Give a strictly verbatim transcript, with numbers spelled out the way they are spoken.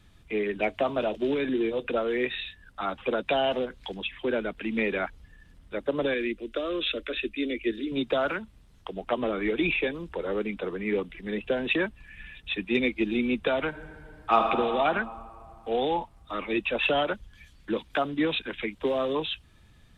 eh, la Cámara vuelve otra vez a tratar como si fuera la primera. La Cámara de Diputados acá se tiene que limitar, como Cámara de origen, por haber intervenido en primera instancia, se tiene que limitar a aprobar o a rechazar los cambios efectuados